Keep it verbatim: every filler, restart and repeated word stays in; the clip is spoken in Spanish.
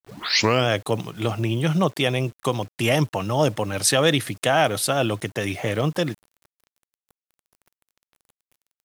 Como los niños no tienen como tiempo, ¿no? De ponerse a verificar, o sea, lo que te dijeron te,